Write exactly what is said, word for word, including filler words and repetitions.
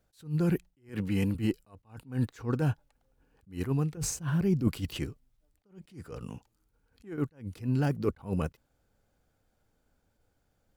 सुन्दर Airbnb apartment छोड्दा मेरो मन त साह्रै दुखी थियो, तर के गर्नु, यो एउटा घिनलाग्दो ठाउँमा थियो।